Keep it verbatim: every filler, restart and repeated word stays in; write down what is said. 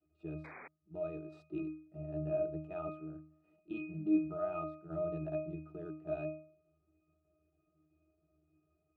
just, boy, it was steep. And uh, the cows were eating the new browse growing in that new clear cut.